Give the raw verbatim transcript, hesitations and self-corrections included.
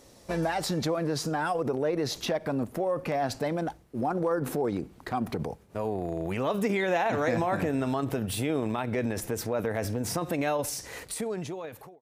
Damon Matson joins us now with the latest check on the forecast. Damon, one word for you, comfortable. Oh, we love to hear that, right, Mark? In the month of June, my goodness, this weather has been something else to enjoy, of course.